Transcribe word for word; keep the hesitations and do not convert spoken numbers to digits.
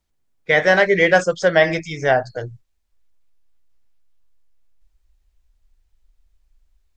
कहते हैं ना कि डेटा सबसे महंगी चीज है आजकल।